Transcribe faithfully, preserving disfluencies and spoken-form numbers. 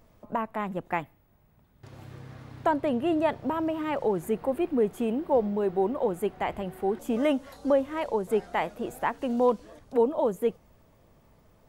ba ca nhập cảnh. Toàn tỉnh ghi nhận ba mươi hai ổ dịch Covid mười chín gồm mười bốn ổ dịch tại thành phố Chí Linh, mười hai ổ dịch tại thị xã Kinh Môn, bốn ổ dịch